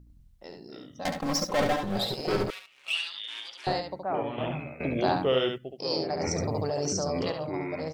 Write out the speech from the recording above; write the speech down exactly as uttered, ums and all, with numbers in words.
¿Sabes cómo se corta? No se acuerda. La época, ¿verdad? En esta época en la que se popularizó que los hombres